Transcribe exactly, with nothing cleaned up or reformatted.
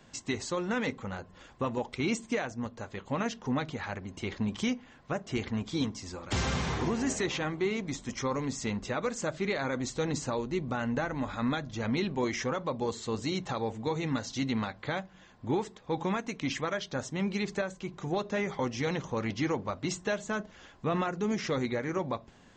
استحصال نمی کند و واقعی است که از متفقانش کمک حربی تکنیکی و تکنیکی انتظار است. روز سه‌شنبه بیست و چهارم سپتامبر سفیر عربستان سعودی بندر محمد جمیل با اشاره به بازسازی طوافگاه مسجد مکه گفت حکومت کشورش تصمیم گرفته است که کوتای حاجیان خارجی را به بیست درصد و مردم شاهیگری را به